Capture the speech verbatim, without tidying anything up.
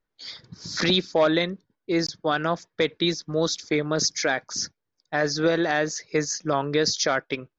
"Free Fallin' is one of Petty's most famous tracks, as well as his longest charting.